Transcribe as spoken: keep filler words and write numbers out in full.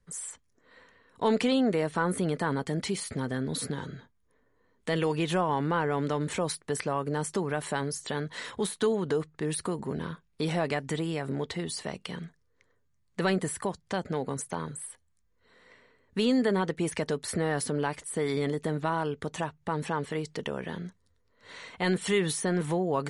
Omkring det fanns inget annat än tystnaden och snön. Den låg i ramar om de frostbeslagna stora fönstren och stod upp ur skuggorna i höga drev mot husväggen. Det var inte skottat någonstans. Vinden hade piskat upp snö som lagt sig i en liten vall på trappan framför ytterdörren. En frusen våg